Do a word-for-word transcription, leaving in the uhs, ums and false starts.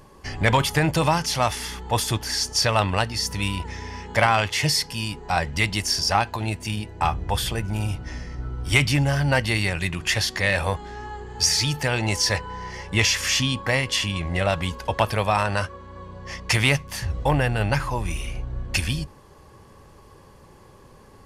Neboť tento Václav, posud zcela mladistvý, král český a dědic zákonitý a poslední, jediná naděje lidu českého, zřítelnice, jež vší péčí měla být opatrována, květ onen nachoví, kvít